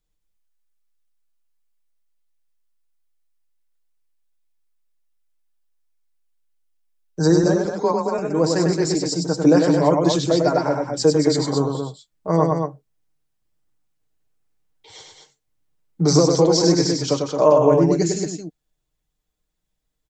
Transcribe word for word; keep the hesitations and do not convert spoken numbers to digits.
زي لعيب الكوره مثلا اللي هو سايب ليجاسي، بس انت في الاخر ما عدتش فايده على حد، سايب ليجاسي خلاص. اه بالظبط، هو بس ليجاسي مش اكتر. اه هو ليه ليجاسي.